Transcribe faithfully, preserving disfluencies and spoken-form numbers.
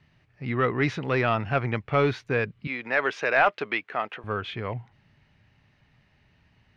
You wrote recently on Huffington Post that you never set out to be controversial.